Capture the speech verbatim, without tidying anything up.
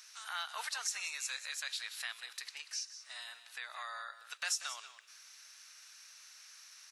Uh, overtone singing is, a, is actually a family of techniques, and there are the best known